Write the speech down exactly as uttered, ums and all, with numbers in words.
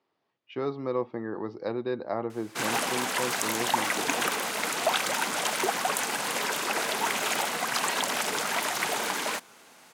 Joe's Middle Finger was edited out of his hamstring transformation system.